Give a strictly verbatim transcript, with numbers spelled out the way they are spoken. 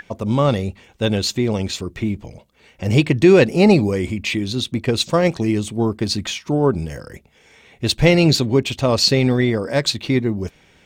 about the money than his feelings for people. And he could do it any way he chooses because, frankly, his work is extraordinary. His paintings of Wichita scenery are executed with